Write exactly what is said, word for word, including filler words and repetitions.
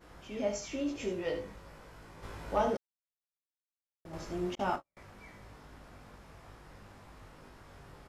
She has three children. One Muslim child,